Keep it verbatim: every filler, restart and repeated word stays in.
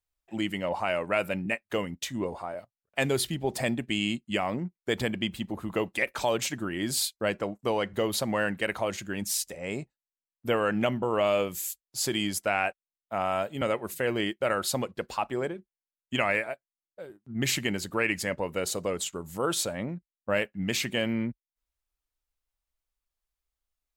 leaving Ohio rather than net going to Ohio. And those people tend to be young. They tend to be people who go get college degrees, right? They'll, they'll like go somewhere and get a college degree and stay. There are a number of cities that, uh, you know, that were fairly, that are somewhat depopulated. You know, I, I, Michigan is a great example of this, although it's reversing, right? Michigan